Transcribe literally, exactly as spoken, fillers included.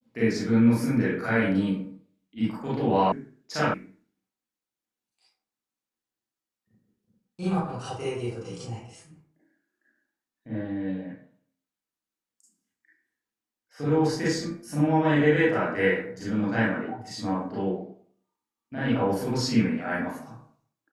で自分の住んでる階に行くことはチャー今の家庭で言うとできないですね。えー、それをしてしそのままエレベーターで自分の階まで行ってしまうと何か恐ろしい目に遭いますか？